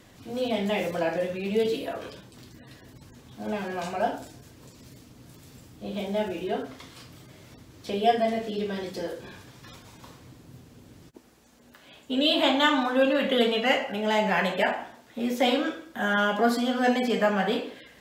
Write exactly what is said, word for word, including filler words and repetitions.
ഇനി എണ്ണ ഇടുമ്പോഴായിട്ടൊരു വീഡിയോ ചെയ്യാവുള്ളൂ. അങ്ങനെയാണ് നമ്മൾ ഈ ഹെന്ന വീഡിയോ ചെയ്യാൻ തന്നെ തീരുമാനിച്ചത്. ഇനി ഹെന്ന മുഴുവനും ഇട്ട് കഴിഞ്ഞിട്ട് നിങ്ങളെ കാണിക്കാം. ഈ സെയിം പ്രൊസീജിയർ തന്നെ ചെയ്താൽ മതി.